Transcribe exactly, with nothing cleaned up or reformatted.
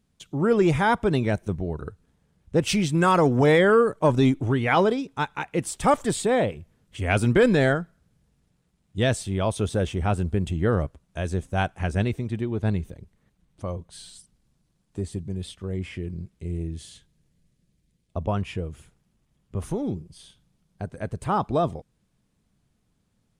really happening at the border, that she's not aware of the reality? I, I, it's tough to say. She hasn't been there. Yes, she also says she hasn't been to Europe, as if that has anything to do with anything. Folks, this administration is a bunch of buffoons at the, at the top level.